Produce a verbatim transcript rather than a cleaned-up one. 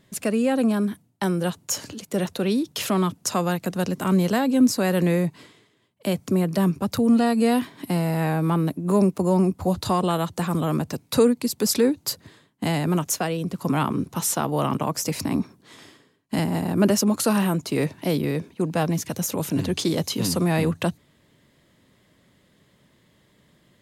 Ska regeringen ändrat lite retorik från att ha verkat väldigt angelägen, så är det nu ett mer dämpat tonläge. Eh, man gång på gång påtalar att det handlar om ett, ett turkiskt beslut, eh, men att Sverige inte kommer att anpassa vår lagstiftning. Eh, men det som också har hänt ju, är ju jordbävningskatastrofen i Turkiet, just som jag har gjort att